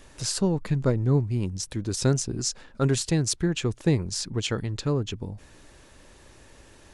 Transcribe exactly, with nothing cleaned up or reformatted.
The soul can by no means, through the senses, understand spiritual things which are intelligible.